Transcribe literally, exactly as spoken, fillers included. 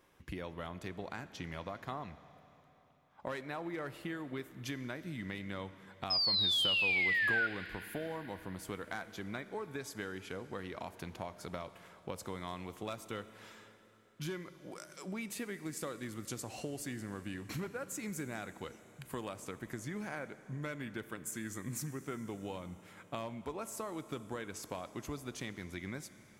P L roundtable at gmail dot com. All right, now we are here with Jim Knight, who you may know uh, from his stuff over with Goal and Perform, or from his Twitter at Jim Knight, or this very show where he often talks about what's going on with Leicester. Jim, we typically start these with just a whole season review, but that seems inadequate for Leicester because you had many different seasons within the one. Um, but let's start with the brightest spot, which was the Champions League. And this